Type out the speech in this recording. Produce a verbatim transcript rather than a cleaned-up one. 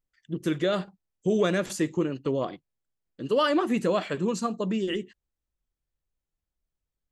وتلقاه هو نفسه يكون انطوائي. انطوائي ما في توحد، هو إنسان طبيعي